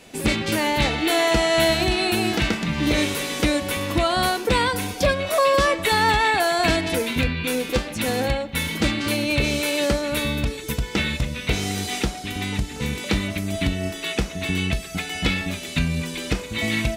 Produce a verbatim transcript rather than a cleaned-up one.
สักแค่ไหนหยุดหยุดความรักทั้งหัวใจจะหยุดอยู่กับเธอคนเดียว